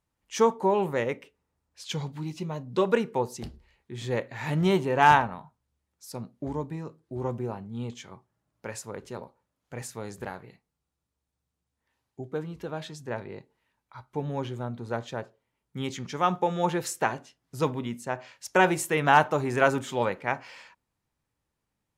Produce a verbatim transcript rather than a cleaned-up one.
čokoľvek, z čoho budete mať dobrý pocit, že hneď ráno som urobil, urobila niečo pre svoje telo, pre svoje zdravie. Upevní to vaše zdravie a pomôže vám to začať niečím, čo vám pomôže vstať, zobudiť sa, spraviť z tej mátohy zrazu človeka